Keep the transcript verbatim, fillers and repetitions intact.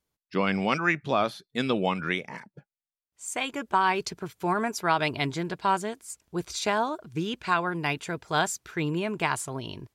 Join Wondery Plus in the Wondery app. Say goodbye to performance-robbing engine deposits with Shell V-Power Nitro Plus Premium Gasoline.